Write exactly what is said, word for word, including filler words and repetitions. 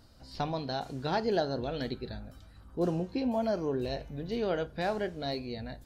சமந்தா, காஜல் அகர்வால் நடிக்கிறாங்க. ஒரு முக்கியமான ரோலில் விஜயோட ஃபேவரட் நாயகியான